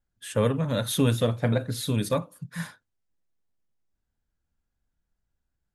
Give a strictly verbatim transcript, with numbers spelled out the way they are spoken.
الشاورما سوري، صح؟ بتحب الاكل السوري صح؟